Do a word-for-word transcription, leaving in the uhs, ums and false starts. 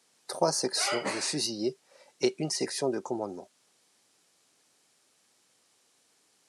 trois sections de fusiliers et une section de commandement.